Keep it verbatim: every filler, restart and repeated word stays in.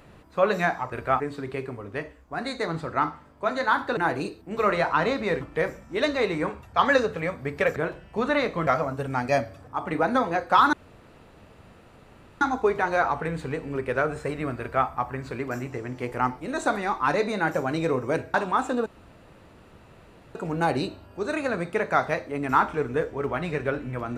சொல்லுங்க அப்படி இருக்கா அப்படின்னு சொல்லி கேட்கும் பொழுது வந்தியத்தேவன் சொல்றான், கொஞ்ச நாட்கள் முன்னாடி உங்களுடைய அரேபியர்கிட்ட இலங்கையிலையும் தமிழகத்திலையும் விக்கிரகங்கள் குதிரையை கொண்டாக வந்திருந்தாங்க. அப்படி வந்தவங்க காணாம போயிட்டாங்க அப்படின்னு சொல்லி உங்களுக்கு ஏதாவது செய்தி வந்திருக்கா அப்படின்னு சொல்லி வந்தியத்தேவன் கேட்கிறான். இந்த சமயம் அரேபிய நாட்டு வணிகர் ஒருவர் ஆறு மாசங்களுக்கு முன்னாடி குதிரைகளை விற்கிறக்காக எங்க நாட்டிலிருந்து ஒரு வணிகர்கள் இங்க வந்து